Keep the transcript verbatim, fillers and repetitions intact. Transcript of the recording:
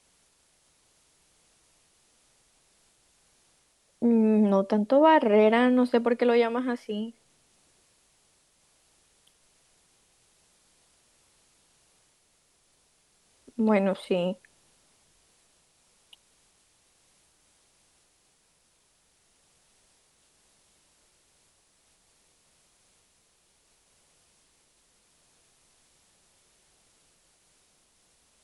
Mm, no tanto barrera, no sé por qué lo llamas así. Bueno, sí.